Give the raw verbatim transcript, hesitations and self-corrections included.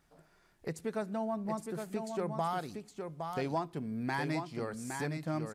It's because no one wants to fix your body. They want to manage your symptoms